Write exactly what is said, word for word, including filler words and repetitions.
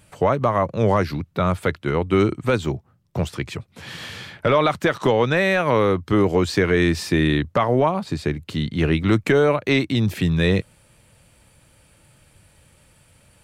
froid, et ben on rajoute un facteur de vasoconstriction. Alors l'artère coronaire euh, peut resserrer ses parois, c'est celle qui irrigue le cœur, et in fine